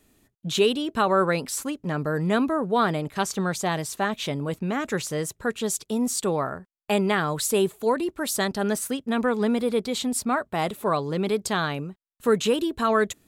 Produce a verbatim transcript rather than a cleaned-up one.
J D Power ranks Sleep Number number one in customer satisfaction with mattresses purchased in-store. And now, save forty percent on the Sleep Number Limited Edition Smart Bed for a limited time. For J D Power